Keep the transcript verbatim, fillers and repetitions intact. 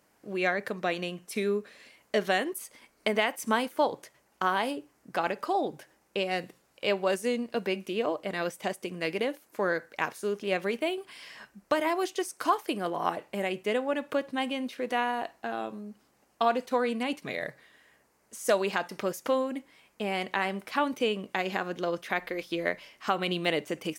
we are combining two events, and that's my fault. I got a cold, and it wasn't a big deal, and I was testing negative for absolutely everything, but I was just coughing a lot, and I didn't want to put Megan through that um, auditory nightmare. So we had to postpone, and I'm counting, I have a little tracker here, how many minutes it takes